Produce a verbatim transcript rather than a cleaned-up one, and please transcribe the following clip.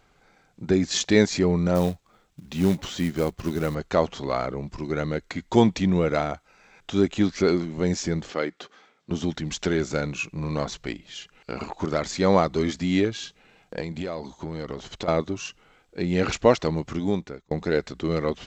da existência ou não de um possível programa cautelar, um programa que continuará tudo aquilo que vem sendo feito nos últimos três anos no nosso país. Recordar-se-ão há dois dias, em diálogo com eurodeputados, e em resposta a uma pergunta concreta do eurodeputado